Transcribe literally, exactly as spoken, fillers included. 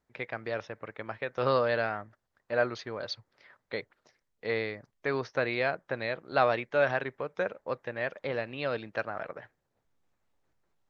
que cambiarse, porque más que todo era, era alusivo a eso. Ok, eh, ¿te gustaría tener la varita de Harry Potter o tener el anillo de Linterna Verde?